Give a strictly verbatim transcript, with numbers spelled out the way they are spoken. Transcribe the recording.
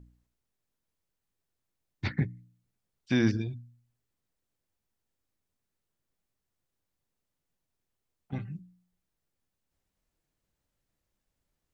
Sí, sí. Ujú.